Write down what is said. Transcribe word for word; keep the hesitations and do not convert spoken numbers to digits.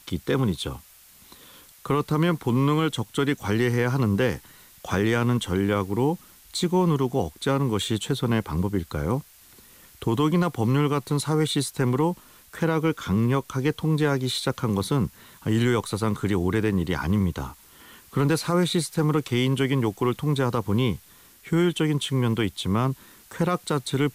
있기 때문이죠. 그렇다면 본능을 적절히 관리해야 하는데 관리하는 전략으로 찍어 누르고 억제하는 것이 최선의 방법일까요? 도덕이나 법률 같은 사회 시스템으로 쾌락을 강력하게 통제하기 시작한 것은 인류 역사상 그리 오래된 일이 아닙니다. 그런데 사회 시스템으로 개인적인 욕구를 통제하다 보니 효율적인 측면도 있지만 쾌락 자체를